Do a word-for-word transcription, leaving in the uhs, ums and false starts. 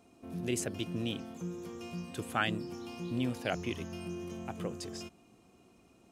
there is a big need to find new therapeutic approaches.